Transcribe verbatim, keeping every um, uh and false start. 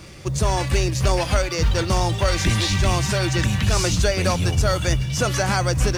Tone beams, no hurt it. The long versions with strong surges coming straight off the turban. Some Sahara to the